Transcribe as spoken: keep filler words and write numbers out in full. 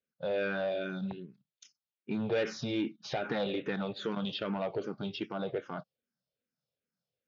Ehm, ingressi satellite non sono, diciamo, la cosa principale che faccio.